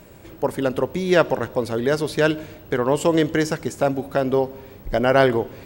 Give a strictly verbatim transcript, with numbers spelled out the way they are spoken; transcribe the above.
por filantropía, por responsabilidad social, pero no son empresas que están buscando ganar algo.